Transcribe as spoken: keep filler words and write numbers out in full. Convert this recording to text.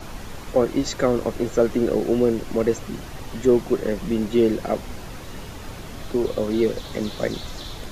On each count of insulting a woman's modesty, Joe could have been jailed up to a year and fined.